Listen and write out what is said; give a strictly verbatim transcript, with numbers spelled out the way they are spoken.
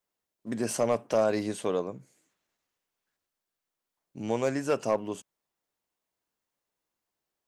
Bir de sanat tarihi soralım. Mona Lisa tablosu